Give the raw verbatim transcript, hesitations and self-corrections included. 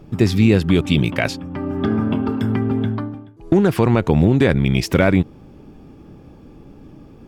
vías bioquímicas. Una forma común de administrar